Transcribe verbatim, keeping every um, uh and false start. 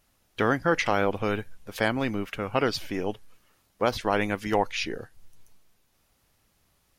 During her childhood, the family moved to Huddersfield, West Riding of Yorkshire.